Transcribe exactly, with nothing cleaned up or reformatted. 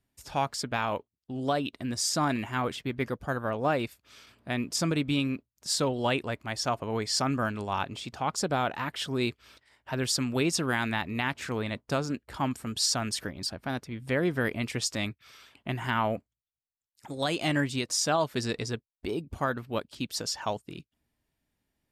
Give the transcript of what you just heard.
talks about light and the sun and how it should be a bigger part of our life. And somebody being so light like myself, I've always sunburned a lot. And she talks about actually how there's some ways around that naturally, and it doesn't come from sunscreen. So I find that to be very, very interesting, and how light energy itself is a, is a big part of what keeps us healthy.